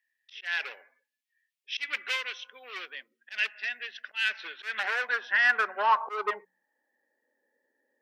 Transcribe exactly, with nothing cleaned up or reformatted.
Shadow. She would go to school with him and attend his classes and hold his hand and walk with him